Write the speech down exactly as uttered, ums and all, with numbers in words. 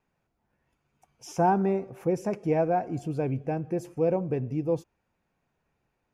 Same fue saqueada y sus habitantes fueron vendidos.